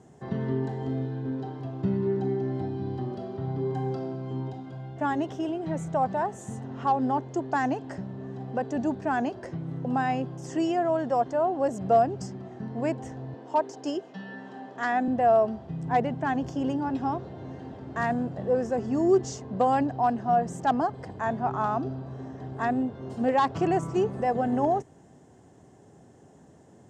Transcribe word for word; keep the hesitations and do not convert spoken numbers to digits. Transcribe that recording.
Pranic healing has taught us how not to panic, but to do pranic. My three-year-old daughter was burnt with hot tea, and um, I did pranic healing on her, and there was a huge burn on her stomach and her arm, and miraculously there were no